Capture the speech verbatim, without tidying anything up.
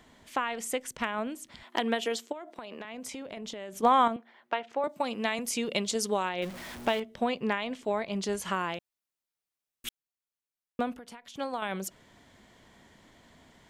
five to six pounds, and measures four point nine two inches long by four point nine two inches wide by zero point nine four inches high. Protection alarms